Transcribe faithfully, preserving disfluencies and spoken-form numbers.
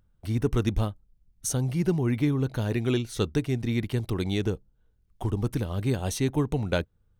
സംഗീതപ്രതിഭ സംഗീതം ഒഴികെയുള്ള കാര്യങ്ങളിൽ ശ്രദ്ധ കേന്ദ്രീകരിക്കാൻ തുടങ്ങിയത് കുടുംബത്തിലാകെ ആശയക്കുഴപ്പമുണ്ടാക്കി.